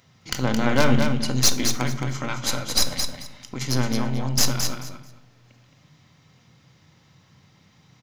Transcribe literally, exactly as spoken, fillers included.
Hello, no, no, no, so this will be appropriate for our service, which is only on one server.